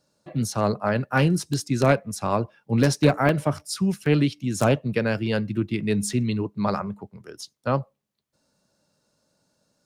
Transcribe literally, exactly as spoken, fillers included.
Seitenzahl ein, eins bis die Seitenzahl und lässt dir einfach zufällig die Seiten generieren, die du dir in den zehn Minuten mal angucken willst. Ja?